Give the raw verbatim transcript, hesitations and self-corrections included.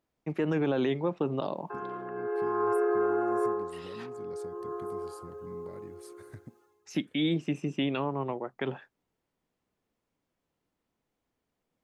limpiando con la lengua, pues no. Ok, es que luego dicen los donos de las autopistas, o sea, son varios. Sí, sí, sí, sí, no, no, no, guácala.